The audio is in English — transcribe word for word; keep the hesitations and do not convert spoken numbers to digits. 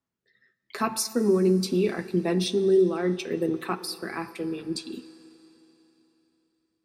Cups for morning tea are conventionally larger than cups for afternoon tea.